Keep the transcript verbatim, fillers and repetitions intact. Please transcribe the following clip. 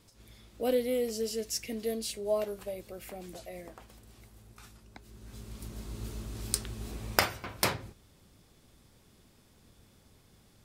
What it is, is it's condensed water vapor from the air.